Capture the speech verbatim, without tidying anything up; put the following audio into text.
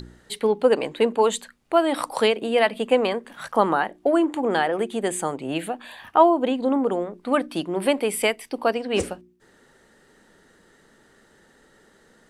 pelo pagamento do imposto, podem recorrer hierarquicamente, reclamar ou impugnar a liquidação de I V A ao abrigo do número um do artigo noventa e sete do Código do I V A.